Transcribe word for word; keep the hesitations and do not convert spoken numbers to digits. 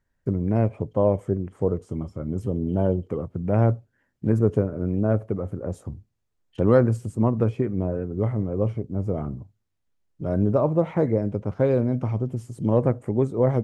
منها تحطها في الفوركس مثلا، نسبة منها بتبقى في الذهب، نسبة منها بتبقى في الأسهم. تنويع الاستثمار ده شيء ما الواحد ما يقدرش يتنازل عنه، لأن ده أفضل حاجة. أنت تخيل إن أنت حطيت استثماراتك في جزء واحد